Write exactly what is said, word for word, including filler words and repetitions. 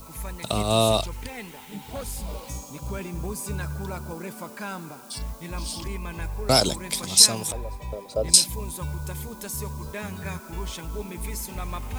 kufanya kitu usichopenda impossible. Ni kweli mbuzi na kula kwa urefu kamba, ila mkulima na kula kwa urefu shamba. Nimefunzwa kutafuta sio kudanga, kurusha ngumi visu na mapa